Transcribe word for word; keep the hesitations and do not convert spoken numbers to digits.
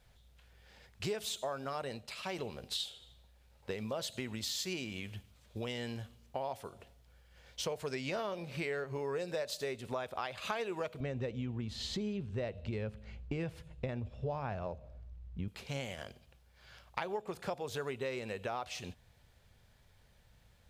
Gifts are not entitlements. They must be received when offered. So for the young here who are in that stage of life, I highly recommend that you receive that gift if and while you can. I work with couples every day in adoption.